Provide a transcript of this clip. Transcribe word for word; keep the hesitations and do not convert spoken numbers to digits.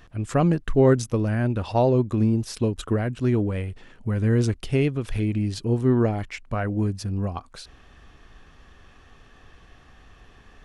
and from it towards the land a hollow glen slopes gradually away, where there is a cave of Hades overarched by woods and rocks.